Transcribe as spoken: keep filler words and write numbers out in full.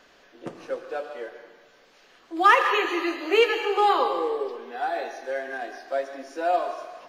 You're getting choked up here. Why can't you just leave us alone? Oh, nice. Very nice. Feisty selves.